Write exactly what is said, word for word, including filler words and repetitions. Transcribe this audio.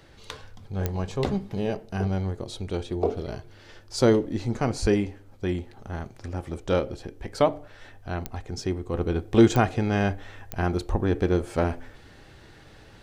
Good day, my children. Yeah, and then we've got some dirty water there. So you can kind of see the, uh, the level of dirt that it picks up. Um, I can see we've got a bit of blue tack in there, and there's probably a bit of uh,